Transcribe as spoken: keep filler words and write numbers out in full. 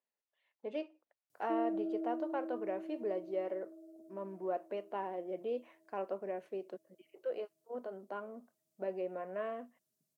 Jadi, eee, di kita tuh kartografi belajar membuat peta. Jadi kartografi itu sendiri tuh ilmu tentang bagaimana